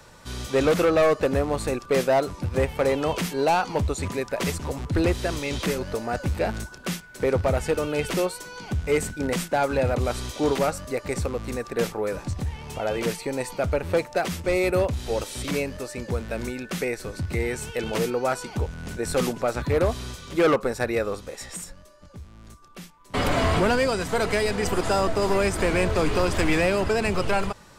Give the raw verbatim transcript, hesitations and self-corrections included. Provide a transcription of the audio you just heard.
Del otro lado tenemos el pedal de freno. La motocicleta es completamente automática, pero para ser honestos es inestable a dar las curvas, ya que solo tiene tres ruedas. Para diversión está perfecta, pero por ciento cincuenta mil pesos, que es el modelo básico de solo un pasajero, yo lo pensaría dos veces. Bueno amigos, espero que hayan disfrutado todo este evento y todo este video. Pueden encontrar más